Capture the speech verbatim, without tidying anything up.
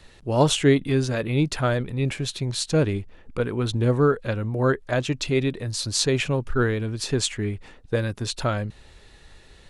Wall Street is at any time an interesting study, but it was never at a more agitated and sensational period of its history than at this time.